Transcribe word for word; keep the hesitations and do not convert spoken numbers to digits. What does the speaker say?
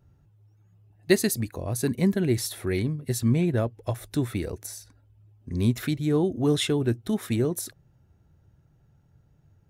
This is because an interlaced frame is made up of two fields. Neat Video will show the two fields